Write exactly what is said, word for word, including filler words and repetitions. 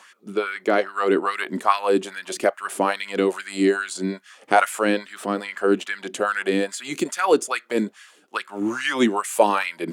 the guy who wrote it wrote it in college and then just kept refining it over the years and had a friend who finally encouraged him to turn it in. So you can tell it's like been like really refined and